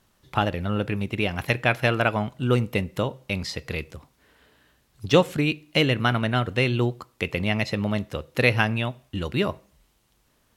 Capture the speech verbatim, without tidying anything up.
padres no le permitirían acercarse al dragón, lo intentó en secreto. Joffrey, el hermano menor de Luke, que tenía en ese momento tres años, lo vio.